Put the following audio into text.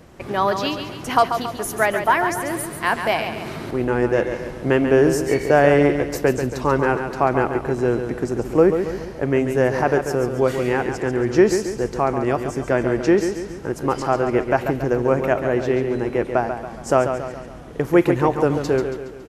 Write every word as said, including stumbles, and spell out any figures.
Technology to help keep the spread of viruses at bay. We know that members, if they spend some time out, time out because of because of the flu, it means their habits of working out is going to reduce, their time in the office is going to reduce, and it's much harder to get back into their workout regime when they get back. So if we can help them to